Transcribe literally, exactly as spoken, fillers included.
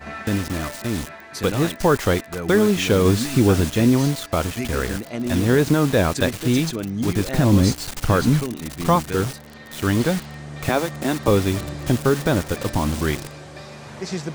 is now seen. But his portrait clearly shows he was a genuine Scottish Terrier, and there is no doubt that he, with his kennelmates Carton, Crofter, Syringa, Cavac, and Posey, conferred benefit upon the breed. This is the